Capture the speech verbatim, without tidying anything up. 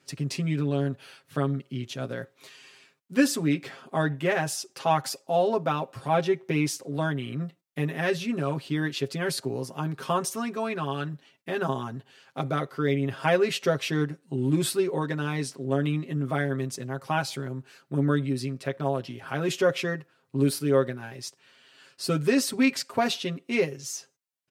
to continue to learn from each other. This week, our guest talks all about project-based learning. And as you know, here at Shifting Our Schools, I'm constantly going on and on about creating highly structured, loosely organized learning environments in our classroom when we're using technology. Highly structured, loosely organized. So this week's question is,